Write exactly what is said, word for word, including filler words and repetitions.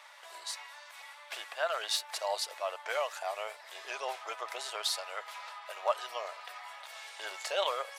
Pete Panneries tells about a bear encounter in the Eagle River Visitor Center and what he learned. Nita Taylor